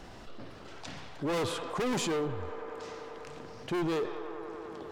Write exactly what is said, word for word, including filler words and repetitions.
was crucial to the